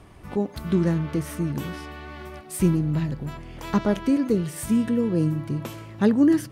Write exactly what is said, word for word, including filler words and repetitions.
durante siglos. Sin embargo, a partir del siglo veinte, algunas